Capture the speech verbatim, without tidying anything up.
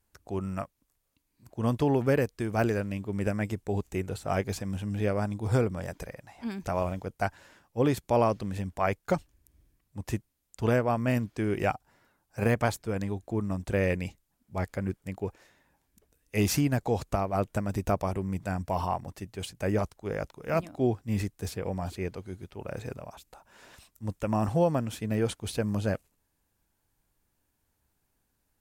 kun, kun on tullut vedettyä välillä, niin kuin mitä mekin puhuttiin tuossa aikaisemmin, semmoisia vähän niin kuin hölmöjä treenejä. Mm. Tavallaan, niin kuin, että olisi palautumisen paikka, mutta sitten tulee vaan mentyä ja repästyä niin kuin kunnon treeni, vaikka nyt niin kuin, ei siinä kohtaa välttämättä tapahdu mitään pahaa, mutta sitten jos sitä jatkuu ja jatkuu ja jatkuu, Joo. niin sitten se oma sietokyky tulee sieltä vastaan. Mutta mä oon huomannut siinä joskus semmoisen,